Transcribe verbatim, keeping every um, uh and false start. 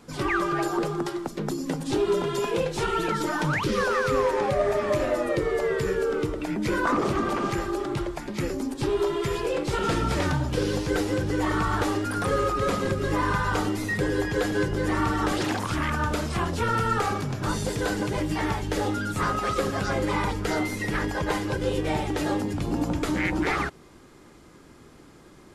Letto, canto bello di letto.